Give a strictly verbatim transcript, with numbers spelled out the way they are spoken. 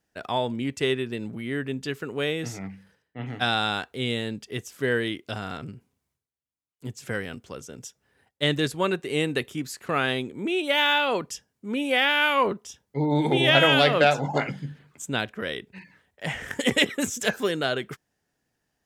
all mutated and weird in different ways. Mm-hmm. Mm-hmm. Uh, and it's very, um, it's very unpleasant. And there's one at the end that keeps crying, "Me out, me out." Ooh, me I out. don't like that one. It's not great. It's definitely not a